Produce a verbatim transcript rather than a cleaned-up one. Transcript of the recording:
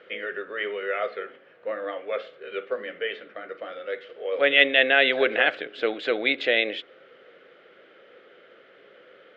to your degree where you're out there going around west the Permian Basin trying to find the next oil. Well, and, and now you wouldn't have to. So so we changed